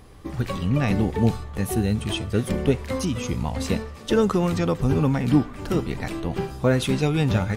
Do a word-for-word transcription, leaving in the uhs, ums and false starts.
会迎来落幕，但四人却选择组队继续冒险。这段渴望交到朋友的麦路特别感动。后来学校院长还